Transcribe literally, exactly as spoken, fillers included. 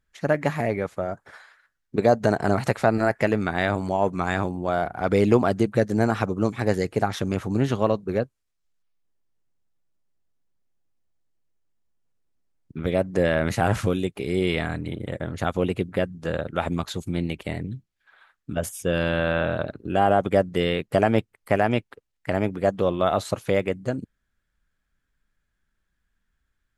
مش هرجع حاجه. ف بجد انا انا محتاج فعلا ان انا اتكلم معاهم واقعد معاهم وابين لهم قد ايه بجد ان انا حابب لهم حاجه زي كده، عشان ما يفهمونيش غلط بجد. بجد مش عارف اقول لك ايه يعني، مش عارف اقول لك ايه بجد، الواحد مكسوف منك يعني. بس آه، لا لا بجد، كلامك كلامك كلامك بجد والله اثر فيا جدا.